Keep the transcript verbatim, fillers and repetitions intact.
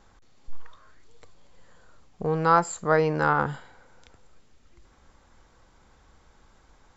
у нас война